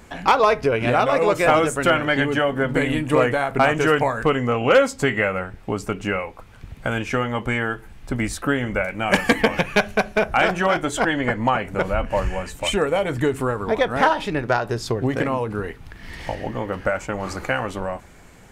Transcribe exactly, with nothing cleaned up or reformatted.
I like doing it. Yeah, I no, like looking at it. I was trying to make a joke that being, enjoyed like, that, but I enjoyed putting the list together was the joke, and then showing up here to be screamed at. Not as fun. I enjoyed the screaming at Mike, though. That part was fun. Sure, that is good for everyone. I get right? passionate about this sort of we thing. We can all agree. Oh, we're going to get passionate once the cameras are off.